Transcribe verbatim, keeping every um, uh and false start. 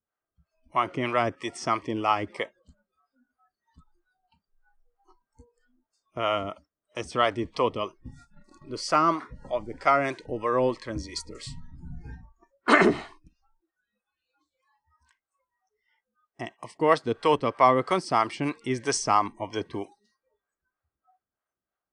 One can write it something like, uh, let's write it total, the sum of the current over all transistors. And of course, the total power consumption is the sum of the two.